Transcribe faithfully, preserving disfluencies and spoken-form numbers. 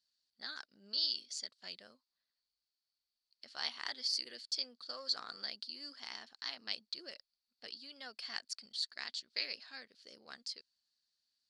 "Not me," said Fido. "If I had a suit of tin clothes on like you have, I might do it. But you know cats can scratch very hard if they want to."